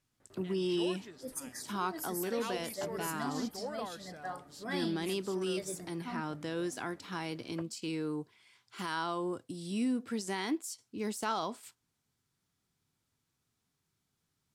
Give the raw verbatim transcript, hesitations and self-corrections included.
we talk a little bit about your money beliefs and how those are tied into how you present yourself